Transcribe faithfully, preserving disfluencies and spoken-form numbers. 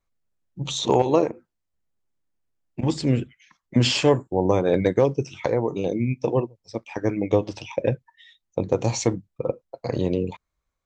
بص والله، بص مش مش شرط والله، لأن جودة الحياة، لأن أنت برضه حسبت حاجات من جودة الحياة، فأنت تحسب يعني